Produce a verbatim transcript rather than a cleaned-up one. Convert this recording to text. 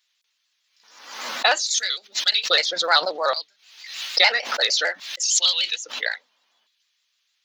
As is true with many glaciers around the world, Gannett Glacier is slowly disappearing.